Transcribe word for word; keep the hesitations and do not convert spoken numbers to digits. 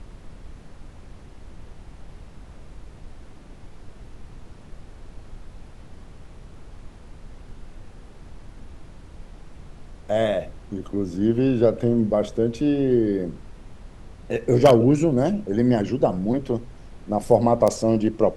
É, inclusive já tem bastante. é, Eu já uso, né? Ele me ajuda muito na formatação de